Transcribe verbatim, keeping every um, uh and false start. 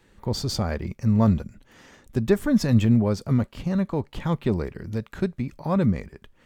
Society in London. The difference engine was a mechanical calculator that could be automated.